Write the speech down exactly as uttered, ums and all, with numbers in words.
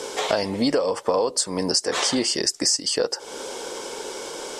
Ein Wiederaufbau zumindest der Kirche ist gesichert.